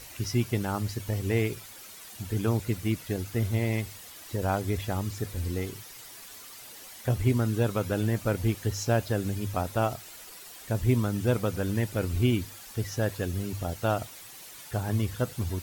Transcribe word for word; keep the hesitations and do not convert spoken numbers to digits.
किसी के नाम से पहले दिलों के दीप जलते हैं चिरागे शाम से पहले। कभी मंज़र बदलने पर भी किस्सा चल नहीं पाता, कभी मंज़र बदलने पर भी किस्सा चल नहीं पाता। कहानी ख़त्म हो